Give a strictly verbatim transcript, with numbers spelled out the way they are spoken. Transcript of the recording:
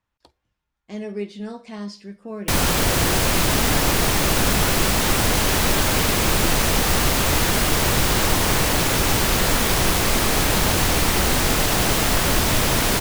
An original cast recording.